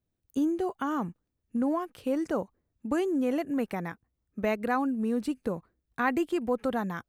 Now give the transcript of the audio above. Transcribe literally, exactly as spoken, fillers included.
ᱤᱧ ᱫᱚ ᱟᱢ ᱱᱚᱶᱟ ᱠᱷᱮᱞ ᱫᱚ ᱵᱟᱹᱧ ᱧᱮᱞᱮᱫ ᱢᱮ ᱠᱟᱱᱟ ᱾ ᱵᱮᱠᱜᱨᱟᱣᱩᱱᱰ ᱢᱤᱣᱡᱤᱠ ᱫᱚ ᱟᱹᱰᱤᱜᱮ ᱵᱚᱛᱚᱨᱟᱱᱟᱜ !